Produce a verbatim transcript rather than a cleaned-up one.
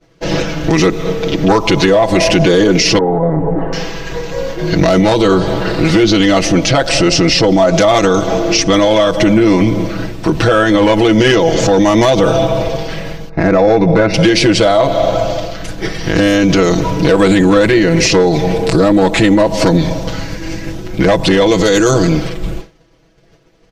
was at worked at the office today, and so um, and my mother is visiting us from Texas, and so my daughter spent all afternoon preparing a lovely meal for my mother. Had all the best dishes out and uh, everything ready, and so Grandma came up from up the elevator and